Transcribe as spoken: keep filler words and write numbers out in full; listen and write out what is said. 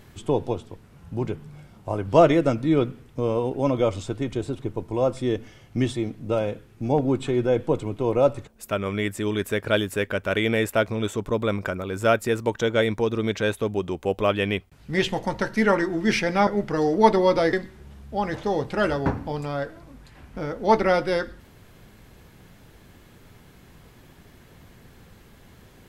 sto posto budžet. Ali bar jedan dio onoga što se tiče srpske populacije mislim da je moguće i da je potrebno to raditi. Stanovnici ulice Kraljice Katarine istaknuli su problem kanalizacije zbog čega im podrumi često budu poplavljeni. Mi smo kontaktirali u više na upravo vodovoda i oni to traljavo onaj, odrade.